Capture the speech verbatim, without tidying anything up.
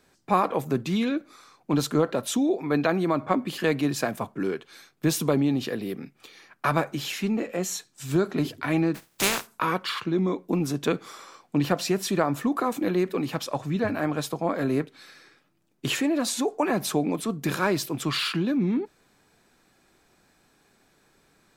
part of the deal und das gehört dazu. Und wenn dann jemand pumpig reagiert, ist er einfach blöd. Wirst du bei mir nicht erleben. Aber ich finde es wirklich eine derart schlimme Unsitte. Und ich habe es jetzt wieder am Flughafen erlebt und ich habe es auch wieder in einem Restaurant erlebt. Ich finde das so unerzogen und so dreist und so schlimm.